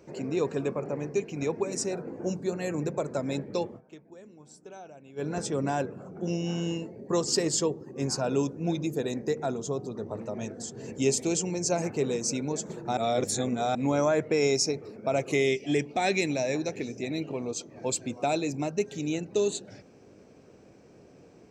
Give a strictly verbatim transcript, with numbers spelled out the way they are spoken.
Quindío, que el departamento del Quindío puede ser un pionero, un departamento que puede mostrar a nivel nacional un proceso en salud muy diferente a los otros departamentos. Y esto es un mensaje que le decimos a una nueva E P S para que le paguen la deuda que le tienen con los hospitales, más de quinientos